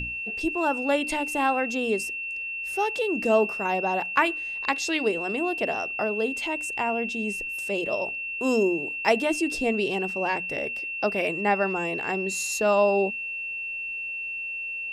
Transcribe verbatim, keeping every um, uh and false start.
People have latex allergies. Fucking go cry about it. I actually, wait, let me look it up. Are latex allergies fatal? Ooh, I guess you can be anaphylactic. Okay, never mind. I'm so...